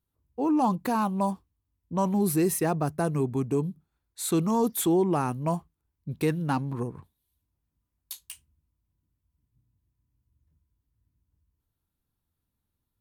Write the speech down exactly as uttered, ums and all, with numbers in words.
Ụlọ nke anọ nọ n'ụzọ esi abata n'obodo m so n'otu ụlọ anọ nke nna m rụrụ.